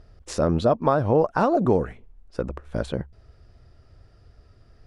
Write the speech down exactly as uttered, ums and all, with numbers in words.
"Sums up my whole allegory," said the professor.